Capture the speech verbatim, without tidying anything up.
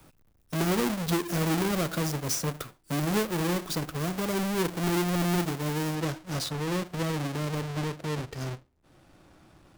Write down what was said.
Omulejje alina abakazi basatu naye olwokusatu ayagala nnyo okumanya banne gye babeera asobole okubawulira abadduleko olutalo.